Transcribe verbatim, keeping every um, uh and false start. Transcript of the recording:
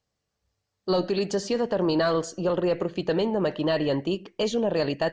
La utilització de terminals i el reaprofitament de maquinari antic és una realitat